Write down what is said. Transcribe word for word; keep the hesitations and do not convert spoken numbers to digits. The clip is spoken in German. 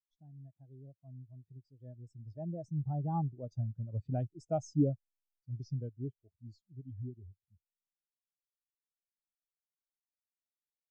Stein in der Karriere von, von Felix Auger-Aliassime. Das werden wir erst in ein paar Jahren beurteilen können, aber vielleicht ist das hier so ein bisschen der Durchbruch, dieses über die Hürde hüpfen.